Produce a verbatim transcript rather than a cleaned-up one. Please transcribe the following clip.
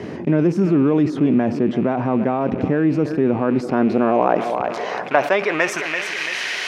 You know, this is a really sweet message about how God carries us through the hardest times in our life. And I think it misses